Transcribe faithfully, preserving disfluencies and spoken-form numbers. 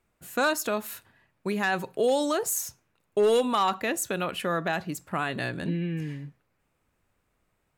First off, we have Aulus or Marcus. We're not sure about his praenomen. Mm.